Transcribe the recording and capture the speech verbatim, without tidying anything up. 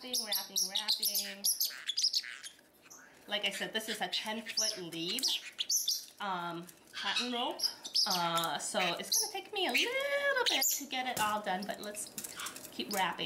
wrapping, wrapping. Like I said, this is a ten foot lead um, cotton rope. Uh, so it's going to take me a little bit to get it all done, but let's keep wrapping.